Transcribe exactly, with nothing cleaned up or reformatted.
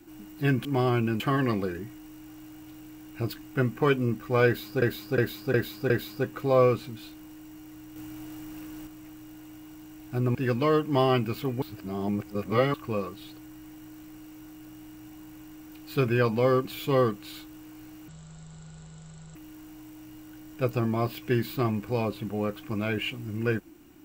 in mind internally has been put in place. This, this, this, this, that closes. And the, the alert mind is aware now the door closed. So the alert asserts that there must be some plausible explanation and leave